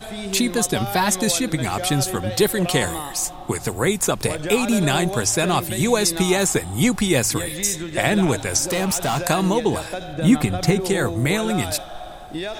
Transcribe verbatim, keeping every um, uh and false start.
Cheapest and fastest shipping options from different carriers, with rates up to eighty-nine percent off U S P S and U P S rates. And with the Stamps dot com mobile app, you can take care of mailing and